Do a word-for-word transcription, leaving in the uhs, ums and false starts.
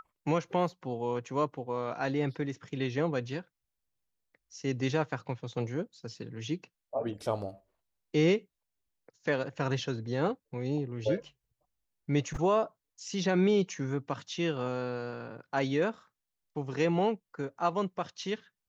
Moi, je pense pour, euh, tu vois, pour euh, aller un peu l'esprit léger, on va dire, c'est déjà faire confiance en Dieu, ça c'est logique, Ah oui, clairement. et faire, faire les choses bien, oui, Ouais. logique. Mais tu vois, si jamais tu veux partir euh, ailleurs, faut vraiment que avant de partir,